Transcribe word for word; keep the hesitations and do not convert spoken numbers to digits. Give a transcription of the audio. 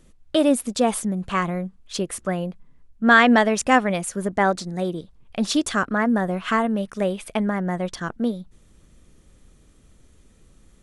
It is the Jessamine pattern, she explained. My mother's governess was a Belgian lady, and she taught my mother how to make lace, and my mother taught me.